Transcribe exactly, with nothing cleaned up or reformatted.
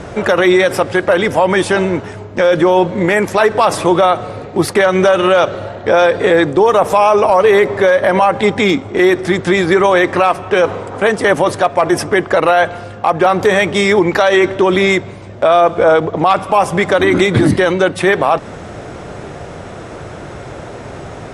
कर रही है। सबसे पहली फॉर्मेशन जो मेन फ्लाई पास्ट होगा उसके अंदर दो रफाल और एक M R T T A three three zero aircraft French air force का पार्टिसिपेट कर रहा है। आप जानते हैं कि उनका एक टोली मार्च पास भी करेगी जिसके अंदर छह भारत